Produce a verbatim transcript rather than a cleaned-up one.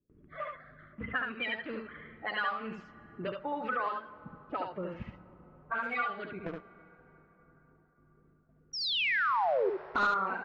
I'm here to announce the overall toppers. I'm here over to you. Uh,